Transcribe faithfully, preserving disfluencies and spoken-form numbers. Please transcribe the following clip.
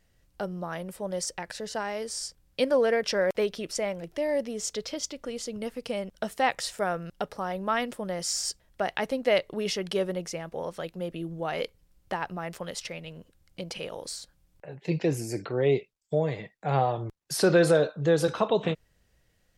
a mindfulness exercise. In the literature, they keep saying, like, there are these statistically significant effects from applying mindfulness, but I think that we should give an example of, like, maybe what that mindfulness training entails. I think this is a great point. Um, so there's a there's a couple things